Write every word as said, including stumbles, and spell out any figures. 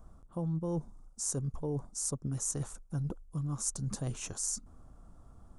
humble, simple, submissive and unostentatious.